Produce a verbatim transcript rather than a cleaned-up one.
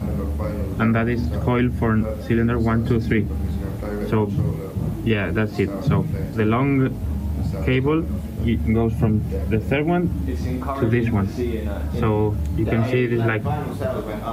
and that is coil for cylinder one, two, three. So yeah, that's it. So the long cable, it goes from the third one to this one. So you can see it is like